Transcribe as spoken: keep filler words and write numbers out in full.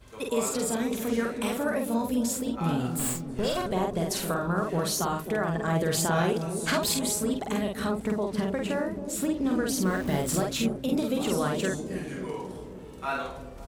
is designed for your ever-evolving sleep needs. Need a bed that's firmer or softer on either side? Helps you sleep at a comfortable temperature? Sleep Number smart beds let you individualize your...